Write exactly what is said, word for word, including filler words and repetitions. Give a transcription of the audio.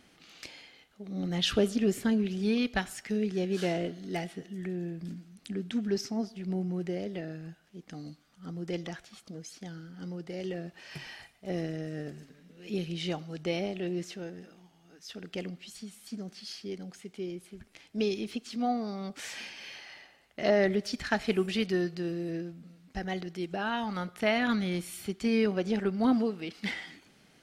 On a choisi le singulier parce qu'il y avait la, la, le, le double sens du mot modèle, euh, étant un modèle d'artiste, mais aussi un, un modèle euh, érigé en modèle, sur, sur lequel on puisse s'identifier. Donc c'était, c'est... Mais effectivement, on, euh, le titre a fait l'objet de, de pas mal de débats en interne, et c'était, on va dire, le moins mauvais.